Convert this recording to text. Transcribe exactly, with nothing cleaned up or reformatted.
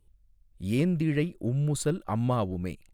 ஏந்திழை உம்முசல் அம்மாவுமே